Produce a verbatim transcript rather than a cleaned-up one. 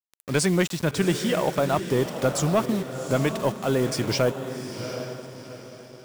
Und deswegen möchte ich natürlich hier auch ein Update dazu machen, damit auch alle jetzt hier Bescheid